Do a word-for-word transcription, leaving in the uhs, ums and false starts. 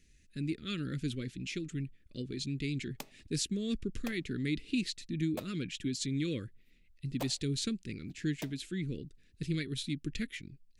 and the honor of his wife and children always in danger, the small proprietor made haste to do homage to his seigneur, and to bestow something on the church of his freehold, that he might receive protection,